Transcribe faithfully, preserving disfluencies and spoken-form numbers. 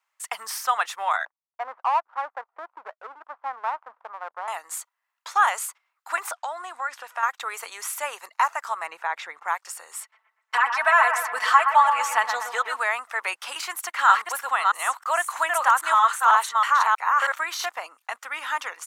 and so much more. And it's all priced at fifty to eighty percent less than similar brands. Plus, Quince only works with factories that use safe and ethical manufacturing practices. Pack your bags with high-quality essentials you'll be wearing for vacations to come with Quince. Go to quince dot com slash pack for free shipping and three hundred